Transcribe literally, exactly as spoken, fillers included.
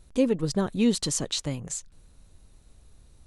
David was not used to such things.